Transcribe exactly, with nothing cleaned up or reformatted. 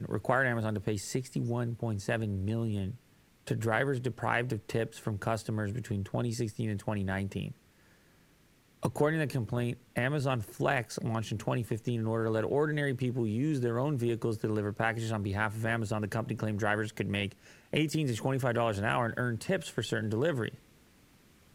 required Amazon to pay sixty-one point seven million dollars to drivers deprived of tips from customers between twenty sixteen and twenty nineteen. According to the complaint, Amazon Flex launched in twenty fifteen in order to let ordinary people use their own vehicles to deliver packages on behalf of Amazon. The company claimed drivers could make eighteen to twenty-five dollars an hour and earn tips for certain delivery.